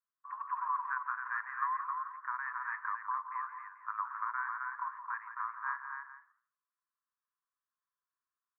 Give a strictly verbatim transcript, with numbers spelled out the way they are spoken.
tuturor cetățenilor și care este capabil să le ofere prosperitate